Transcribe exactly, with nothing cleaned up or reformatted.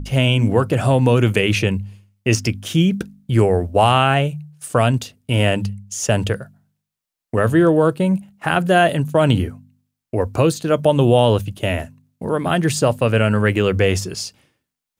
maintain work-at-home motivation is to keep your why front and center. Wherever you're working, have that in front of you, or post it up on the wall if you can, or remind yourself of it on a regular basis.